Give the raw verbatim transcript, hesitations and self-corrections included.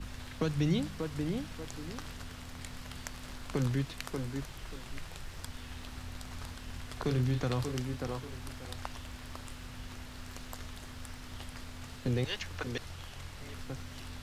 Squad béni, squad béni, squad béni. Quoi le but? Quoi le but? Quoi le but alors? Quoi le but alors? C'est une dinguerie, tu peux pas te mettre.